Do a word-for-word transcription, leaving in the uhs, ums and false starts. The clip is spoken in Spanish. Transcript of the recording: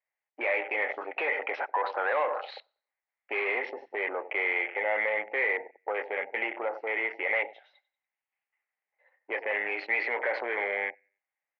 y ahí tiene su riqueza, que es a costa de otros, que es este, lo que generalmente puede ser en películas, series y en hechos. Y hasta en el mismísimo caso de un